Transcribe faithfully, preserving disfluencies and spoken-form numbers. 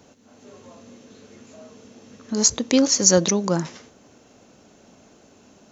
заступился за друга